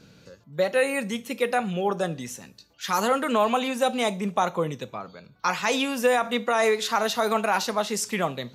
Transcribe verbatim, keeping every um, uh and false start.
ব্যাটারির দিক থেকে এটা মোর দ্যান ডিসেন্ট। সাধারণত নর্মাল ইউজে আপনি একদিন পার করে নিতে পারবেন, আর হাই ইউজে আপনি প্রায় সাড়ে ছয় ঘন্টার আশেপাশে স্ক্রিন অন টাইম